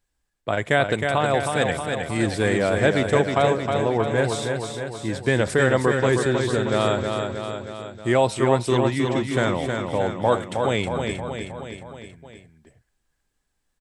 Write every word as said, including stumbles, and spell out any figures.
By Captain Kyle Finnick. He is a uh, heavy tow pilot in the lower miss. He's been a fair number of places, and uh, he also runs a little YouTube channel called Mark Twain.